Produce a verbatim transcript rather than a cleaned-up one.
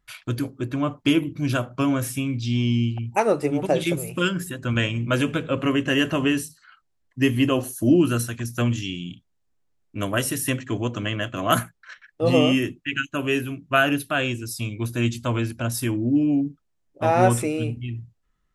Eu tenho, eu tenho um apego com o Japão, assim, de Ah, não, tem um pouco vontade de também. infância também. Mas eu pe- aproveitaria, talvez, devido ao fuso, essa questão de. Não vai ser sempre que eu vou também, né, pra lá. Aham. De pegar, talvez, um- vários países, assim. Gostaria de, talvez, ir para Seul, algum Ah, outro sim. país.